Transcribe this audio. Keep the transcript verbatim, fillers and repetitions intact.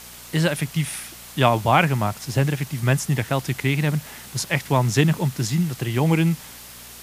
is dat effectief ja, waargemaakt? Zijn er effectief mensen die dat geld gekregen hebben? Dat is echt waanzinnig om te zien dat er jongeren